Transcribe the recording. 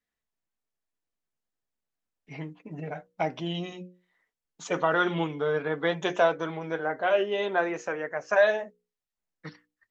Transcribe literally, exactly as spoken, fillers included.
Ya, aquí se paró el mundo. De repente estaba todo el mundo en la calle, nadie sabía qué hacer.